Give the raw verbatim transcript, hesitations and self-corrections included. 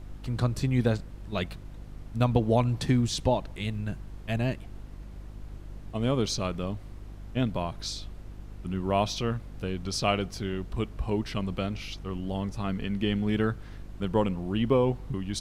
can continue their like number one, two spot in N A. On the other side, though, Sandbox, the new roster, they decided to put Poach on the bench, their longtime in-game leader. They brought in Rebo, who used